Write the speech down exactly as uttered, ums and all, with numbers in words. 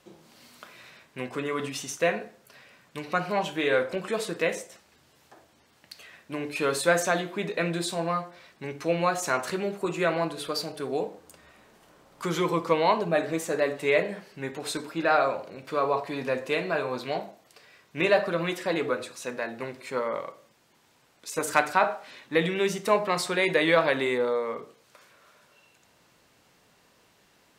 Donc au niveau du système. Donc maintenant je vais euh, conclure ce test. Donc euh, ce Acer Liquid M deux cent vingt, donc pour moi c'est un très bon produit à moins de soixante euros. Que je recommande malgré sa D A L T N. Mais pour ce prix là on peut avoir que des D A L T N malheureusement. Mais la colorimétrie elle est bonne sur cette dalle. Donc euh, ça se rattrape. La luminosité en plein soleil d'ailleurs elle est... Euh,